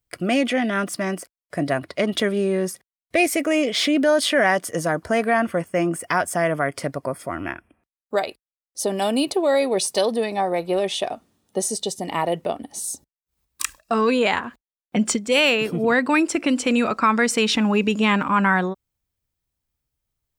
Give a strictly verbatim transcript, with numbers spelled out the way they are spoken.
major announcements, conduct interviews. Basically, She Builds Charrettes is our playground for things outside of our typical format. Right. So no need to worry, we're still doing our regular show. This is just an added bonus. Oh, yeah. And today, we're going to continue a conversation we began on our